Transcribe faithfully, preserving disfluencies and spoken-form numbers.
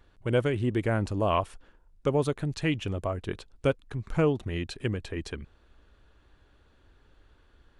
Whenever he began to laugh, there was a contagion about it that compelled me to imitate him.